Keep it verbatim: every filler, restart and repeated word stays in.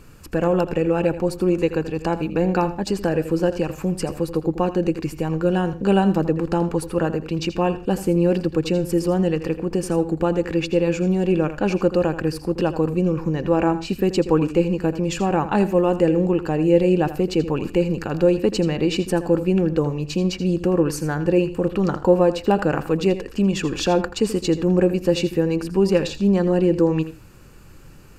Sperau la preluarea postului de către Tavi Benga, acesta a refuzat, iar funcția a fost ocupată de Cristian Gălan. Gălan va debuta în postura de principal la seniori după ce în sezoanele trecute s-a ocupat de creșterea juniorilor. Ca jucător a crescut la Corvinul Hunedoara și F C Politehnica Timișoara. A evoluat de-a lungul carierei la F C Politehnica doi, F C Mereșița, Corvinul două mii cinci, Viitorul Sân Andrei, Fortuna Covaci, Flacăra Făget, Timișul Șag, C S C Dumbrăvița și Phoenix Buziaș. Din ianuarie două mii